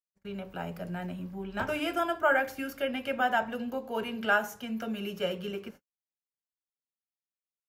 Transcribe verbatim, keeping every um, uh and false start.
Sunscreen apply करना नहीं भूलना। तो ये दोनों प्रोडक्ट्स यूज करने के बाद आप लोगों को कोरियन ग्लास स्किन तो मिल ही जाएगी, लेकिन